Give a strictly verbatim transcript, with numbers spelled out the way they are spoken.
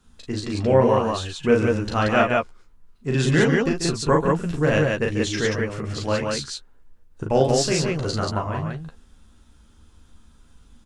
is demoralized rather than tied up. It is merely bits of broken thread that he is trailing from his legs. The bold assailant does not mind.